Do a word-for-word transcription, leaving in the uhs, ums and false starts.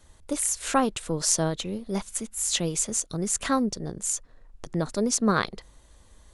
This frightful surgery left its traces on his countenance, but not on his mind.